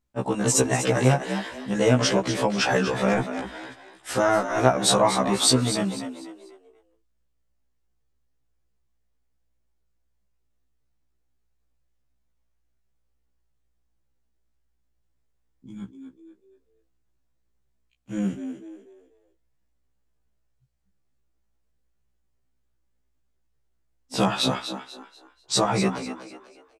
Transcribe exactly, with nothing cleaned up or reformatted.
كنا لسه بنحكي عليها، اللي هي مش لطيفة ومش حلوة، فاهم؟ فلا بصراحة بيفصلني منه. مم. مم. صح صح صح صح جدا.